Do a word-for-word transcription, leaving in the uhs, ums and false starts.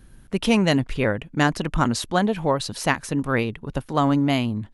The king then appeared, mounted upon a splendid horse of Saxon breed, with a flowing mane.